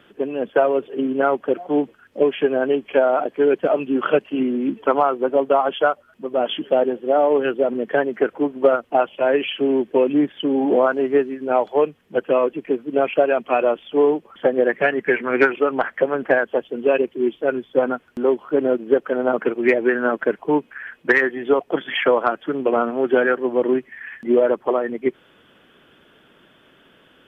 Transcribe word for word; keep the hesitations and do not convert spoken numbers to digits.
ساوەز ناو کەرکوب ئەو شوێنانەی کە ئەکەوێتە ئەمدی و خەتی تەماس لەگەڵ داعشە بەباشی پارێزراوە و هێزانەکانی کەرکوب بە ئاسایش و پۆلیس و ئەوانەی هێزی ناوخۆن بە تەواوەتی کەسبوو ناو شاریان پاراستووە و سەنگەرەکانی پێشمەرگە زۆر محکەمن تا تا چەند جارێک ویستان ویستوانە لەو خێنەوە دزە بکەنە ناو کەرکوب یا بێنە ناو کەرکوب بە هێزی زۆر قورسیشەوە هاتوون، بەڵام هەموو جارێ ڕوبەڕووی دیوارە پەڵاینەکەی